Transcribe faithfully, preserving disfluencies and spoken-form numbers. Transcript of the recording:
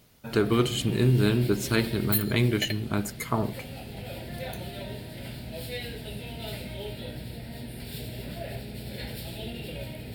Der britischen Inseln bezeichnet man im Englischen als Count.